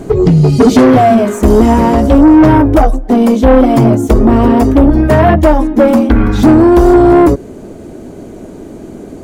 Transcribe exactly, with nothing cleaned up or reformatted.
Je laisse la vie m'emporter, je laisse ma plume me porter.